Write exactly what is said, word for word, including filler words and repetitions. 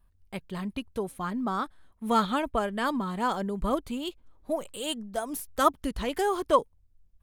Atlantic તોફાનમાં વહાણ પરના મારા અનુભવથી હું એકદમ સ્તબ્ધ થઈ ગયો હતો!